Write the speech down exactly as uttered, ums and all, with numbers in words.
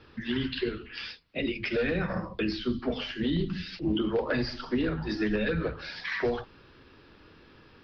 publique, elle est claire, elle se poursuit. Nous devons instruire des élèves pour